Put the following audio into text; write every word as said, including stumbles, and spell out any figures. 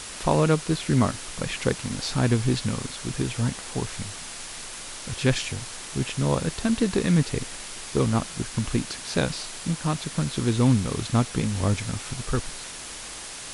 followed up this remark by striking the side of his nose with his right forefinger, a gesture which Noah attempted to imitate, though not with complete success, in consequence of his own nose not being large enough for the purpose.